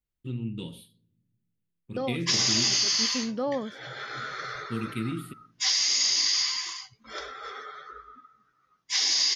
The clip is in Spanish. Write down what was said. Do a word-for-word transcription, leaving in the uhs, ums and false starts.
son un dos. ¿Por qué? Dos. Porque dice, Porque dicen dos. porque dice